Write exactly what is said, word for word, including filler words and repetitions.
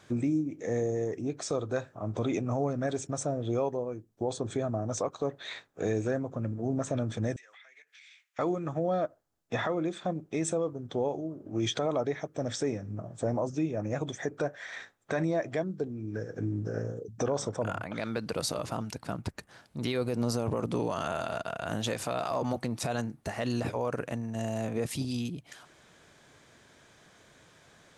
ليه آه، يكسر ده عن طريق ان هو يمارس مثلا رياضه يتواصل فيها مع ناس اكتر، آه، زي ما كنا بنقول مثلا في نادي او حاجه، او ان هو يحاول يفهم ايه سبب انطوائه ويشتغل عليه حتى نفسيا. فاهم قصدي؟ يعني ياخده في حته تانية جنب ال- ال- الدراسه طبعا. آه، جنب الدراسة. فهمتك فهمتك. دي وجهة نظر برضو، آه، انا شايفها او ممكن فعلا تحل حوار ان آه، بيبقى في